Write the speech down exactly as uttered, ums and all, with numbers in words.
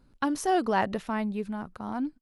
I'm so glad to find you've not gone.